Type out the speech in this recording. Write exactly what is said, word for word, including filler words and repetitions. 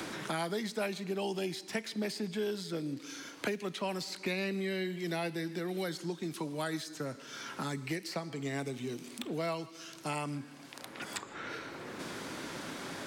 Uh, these days you get all these text messages and people are trying to scam you. You know, they're, they're always looking for ways to uh, get something out of you. Well, um,